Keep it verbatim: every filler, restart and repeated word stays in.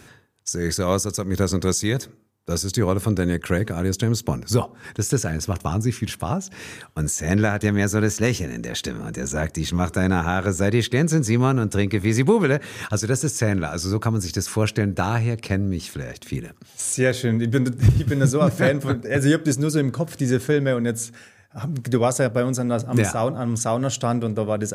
Sehe ich so aus, als ob mich das interessiert? Das ist die Rolle von Daniel Craig alias James Bond. So, das ist das eine. Es macht wahnsinnig viel Spaß. Und Sandler hat ja mehr so das Lächeln in der Stimme. Und er sagt, ich mach deine Haare, seit ich glänzend, Simon, und trinke wie sie Bubele. Also das ist Sandler. Also so kann man sich das vorstellen. Daher kennen mich vielleicht viele. Sehr schön. Ich bin, ich bin da so ein Fan von, also ich habe das nur so im Kopf, diese Filme. Und jetzt, du warst ja bei uns an das, am, ja. Saun, am Saunastand und da war das